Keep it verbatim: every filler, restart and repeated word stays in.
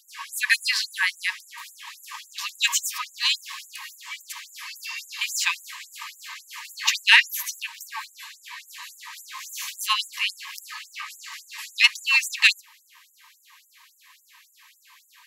Загадки желания. Улыбнется спокойно. И все. Что нравится тебе? Золотые. Это не истина.